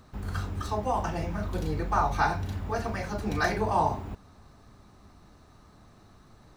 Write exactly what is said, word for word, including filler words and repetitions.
เขาบอกอะไรมากกว่านี้หรือเปล่าคะว่าทำไมเขาถึงไล่ดูออก